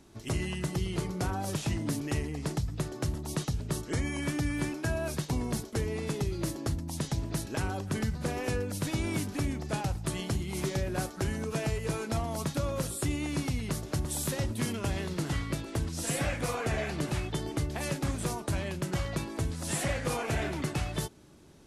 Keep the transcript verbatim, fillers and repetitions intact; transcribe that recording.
Imaginez une poupée, la plus belle fille du parti et la plus rayonnante aussi. C'est une reine, Ségolène, elle nous entraîne, Ségolène.